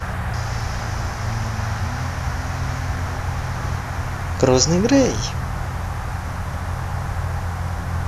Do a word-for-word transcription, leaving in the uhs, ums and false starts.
Грозный Грей.